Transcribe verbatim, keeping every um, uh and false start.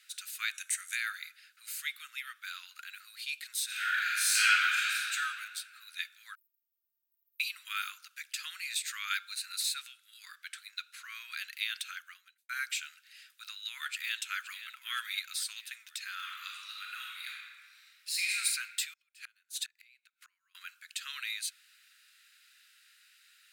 to fight the Treveri, who frequently rebelled and who he considered as Germans who they bordered. Meanwhile, the Pictonese tribe was in a civil war between the pro- and anti-Roman faction, with a large anti-Roman army assaulting the town of Luminomia. Caesar sent two lieutenants to aid the pro-Roman Pictonese.